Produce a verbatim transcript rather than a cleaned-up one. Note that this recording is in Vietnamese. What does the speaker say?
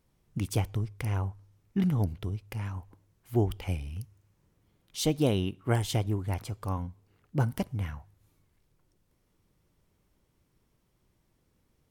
người cha tối cao, linh hồn tối cao, vô thể, sẽ dạy Raja Yoga cho con bằng cách nào?